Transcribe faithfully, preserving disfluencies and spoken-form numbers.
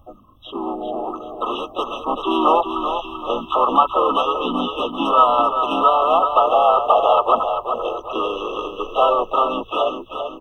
su proyecto ejecutivo en formato de iniciativa privada para, para bueno, que el Estado provincial